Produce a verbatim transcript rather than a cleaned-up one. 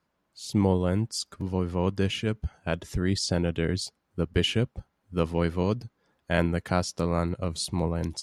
Smolensk Voivodeship had three senators: the bishop, the voivode, and the castellan of Smolensk.